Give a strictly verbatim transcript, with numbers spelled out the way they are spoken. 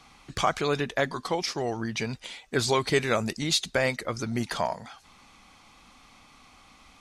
The populated agricultural region is located on the east bank of the Mekong.